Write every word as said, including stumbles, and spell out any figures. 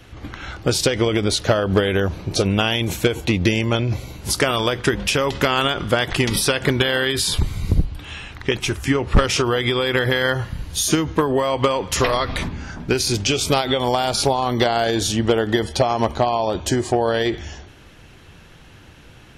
Let's take a look at this carburetor. It's a nine fifty Demon. It's got an electric choke on it, vacuum secondaries. Get your fuel pressure regulator here. Super well built truck. This is just not going to last long, guys. You better give Tom a call at two four eight,